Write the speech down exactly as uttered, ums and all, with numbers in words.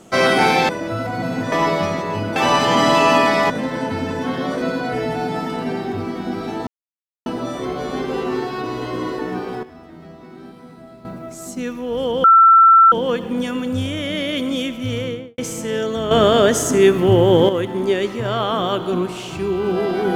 Сегодня мне не весело, сегодня я грущу.